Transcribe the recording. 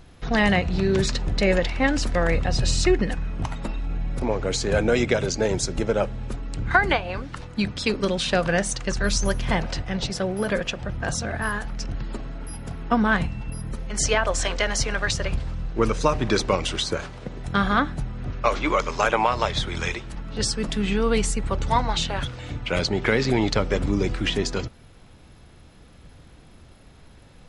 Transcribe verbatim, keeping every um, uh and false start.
Planet used David Hansberry as a pseudonym. Come on, Garcia, I know you got his name, so give it up. Her name, you cute little chauvinist, is Ursula Kent, and she's a literature professor at... Oh my, in Seattle, Saint Denis University. Where the floppy disk bombs were set. Uh-huh. Oh, you are the light of my life, sweet lady. Je suis toujours ici pour toi, mon cher. Drives me crazy when you talk that voulez coucher stuff.